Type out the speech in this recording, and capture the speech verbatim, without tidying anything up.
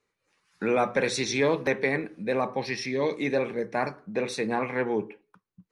La precisió depèn de la posició i del retard del senyal rebut.